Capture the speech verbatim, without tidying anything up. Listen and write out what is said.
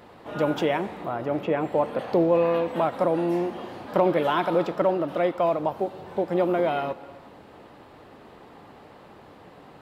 dòng chén và dòng chén quạt từ tua và crom crom cái lá cả đôi chỉ crom tận tây co rồi bỏ buộc buộc cái nhôm này là